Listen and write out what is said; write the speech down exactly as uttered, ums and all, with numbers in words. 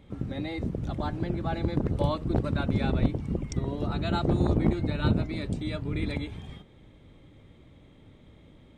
मैंने अपार्टमेंट के बारे में बहुत कुछ बता दिया भाई। तो अगर आप लोगों को वीडियो ज़रा सा भी अच्छी या बुरी लगी